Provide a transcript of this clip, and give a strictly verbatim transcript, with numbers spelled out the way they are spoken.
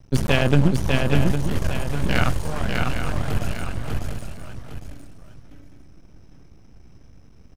Who's dead? Who's dead? Who's dead? Yeah, yeah, yeah.